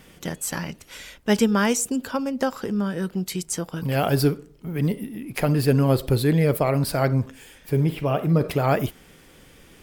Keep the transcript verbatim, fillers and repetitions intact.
der Zeit? Weil die meisten kommen doch immer irgendwie zurück. Ja, also wenn ich, ich kann das ja nur aus persönlicher Erfahrung sagen, für mich war immer klar, ich